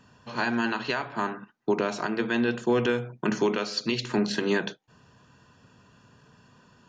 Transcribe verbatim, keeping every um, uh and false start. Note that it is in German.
Noch einmal nach Japan, wo das angewendet wurde und wo das nicht funktioniert.